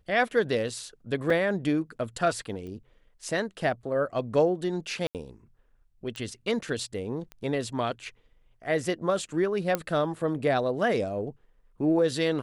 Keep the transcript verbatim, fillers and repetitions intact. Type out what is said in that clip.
After this, the Grand Duke of Tuscany sent Kepler a golden chain, which is interesting inasmuch as it must really have come from Galileo, who was in